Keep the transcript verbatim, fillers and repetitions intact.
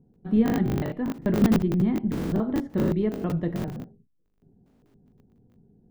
La tia Marieta per un enginyer de les obres que vivia prop de casa.